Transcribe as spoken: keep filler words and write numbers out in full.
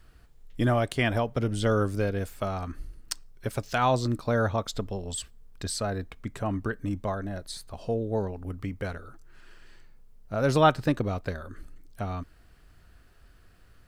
You know, I can't help but observe that if um, if a thousand Claire Huxtables decided to become Brittany Barnetts, the whole world would be better. Uh, there's a lot to think about there. Uh,